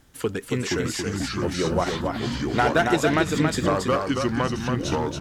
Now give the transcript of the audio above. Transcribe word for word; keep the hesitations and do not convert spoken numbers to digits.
for the interest of your wife. Now that is a mad thing to do.